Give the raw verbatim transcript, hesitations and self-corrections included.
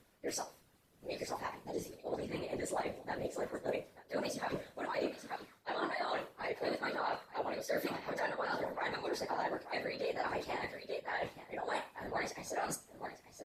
yourself. Make yourself happy. That is the only thing in this life that makes life worth living. Do what makes you happy. What do I do makes you happy? I'm on my own. I play with my dog. I want to go surfing. I'm trying to go out there and ride my motorcycle. I work every day that I can. Every day that I can. You know what? In the mornings I sit on. In the mornings I sit